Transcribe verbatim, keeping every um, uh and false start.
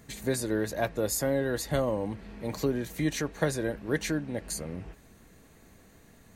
Visitors at the senator's home included future President Richard Nixon.